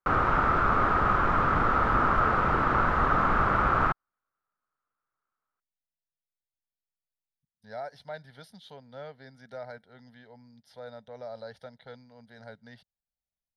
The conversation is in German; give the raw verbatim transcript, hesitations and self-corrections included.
Ja, ich meine, die wissen schon, ne, wen sie da halt irgendwie um zweihundert Dollar erleichtern können und wen halt nicht.